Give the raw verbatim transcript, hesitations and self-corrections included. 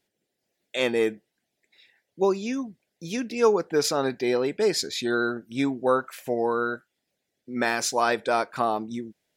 and it, well, you you deal with this on a daily basis. You're you work for mass live dot com. You